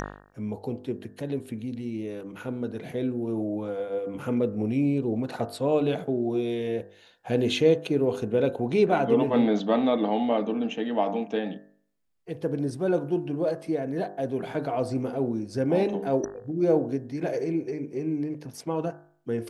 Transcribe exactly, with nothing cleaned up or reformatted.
اما كنت بتتكلم في جيلي محمد الحلو ومحمد منير ومدحت صالح وهاني شاكر، واخد بالك، وجي بعد دول منهم. بالنسبة لنا اللي هم دول اللي مش هيجي بعدهم تاني. انت بالنسبه لك دول دلوقتي يعني لا، دول حاجه عظيمه قوي اه زمان، طبعا. او ابويا وجدي لا، ايه ال- إيه ال- إيه اللي انت بتسمعه ده ما ينفعش.